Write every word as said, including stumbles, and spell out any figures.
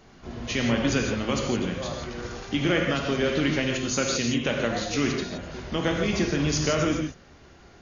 чем мы обязательно воспользуемся. Играть на клавиатуре, конечно, совсем не так, как с джойстиком, но, как видите, это не сказывает